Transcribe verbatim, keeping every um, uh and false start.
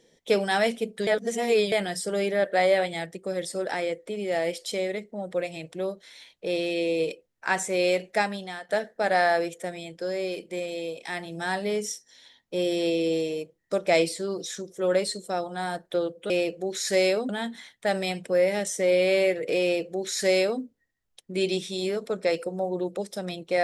que una vez que tú ya haces ella, no es solo ir a la playa, bañarte y coger sol, hay actividades chéveres como por ejemplo eh, hacer caminatas para avistamiento de, de animales, eh, porque hay su, su flora y su fauna, todo, todo. Eh, buceo, ¿no? También puedes hacer eh, buceo dirigido, porque hay como grupos también que